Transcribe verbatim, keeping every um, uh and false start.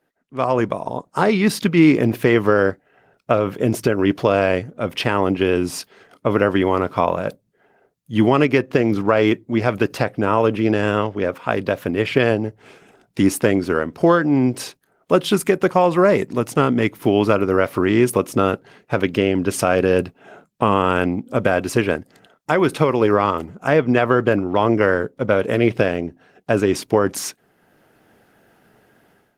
volleyball. I used to be in favor of instant replay, of challenges, of whatever you want to call it. You want to get things right. We have the technology now. We have high definition. These things are important. Let's just get the calls right. Let's not make fools out of the referees. Let's not have a game decided on a bad decision. I was totally wrong. I have never been wronger about anything as a sports